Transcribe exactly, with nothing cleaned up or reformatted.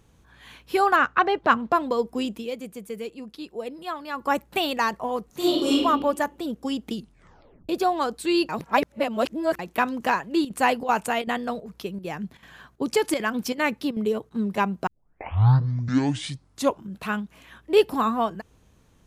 休啦，啊要放放无规矩，一一一一尤其话尿尿怪顶力哦，顶规半步才顶几滴。迄种哦水还变袂我来感觉，你知我知，咱拢有经验。有足侪人真爱禁尿，毋甘放。禁尿是足毋通。你看吼，